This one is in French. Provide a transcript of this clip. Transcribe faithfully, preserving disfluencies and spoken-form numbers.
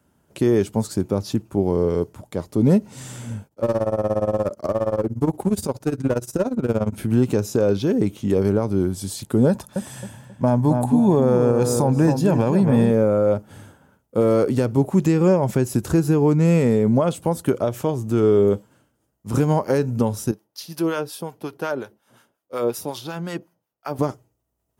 Ok, je pense que c'est parti pour, euh, pour cartonner. Euh, euh, beaucoup sortaient de la salle, un public assez âgé et qui avait l'air de, de s'y connaître. Ben, beaucoup euh, semblaient dire, bah oui, mais il euh, euh, y a beaucoup d'erreurs en fait, c'est très erroné. Et moi, je pense qu'à force de vraiment être dans cette idolation totale, euh, sans jamais avoir